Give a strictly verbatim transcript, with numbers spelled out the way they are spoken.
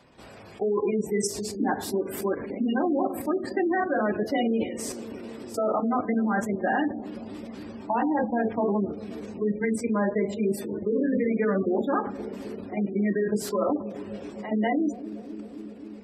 Or is this just an absolute fluke? And you know what? Flukes can happen over ten years. So I'm not minimising that. I have no problem with rinsing my veggies with a little bit of vinegar and water and giving a bit of a swirl. And then